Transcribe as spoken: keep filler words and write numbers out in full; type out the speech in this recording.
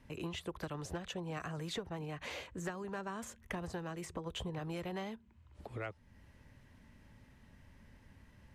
inštruktorom značenia a lyžovania. Zaujíma vás, kam sme mali spoločne namierené? Kura.